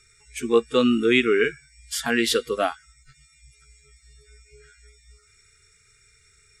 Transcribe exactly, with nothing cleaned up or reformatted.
죽었던 너희를 살리셨도다.